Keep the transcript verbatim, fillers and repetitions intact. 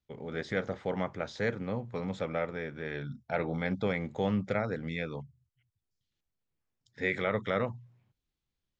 o de cierta forma placer, ¿no? Podemos hablar de, del argumento en contra del miedo. Sí, claro, claro.